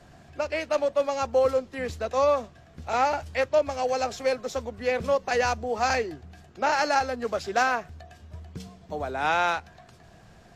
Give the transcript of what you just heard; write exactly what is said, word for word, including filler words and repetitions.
Nakita mo to mga volunteers na to. Ah, ito mga walang sweldo sa gobyerno, taya buhay. Naalala nyo ba sila? O wala?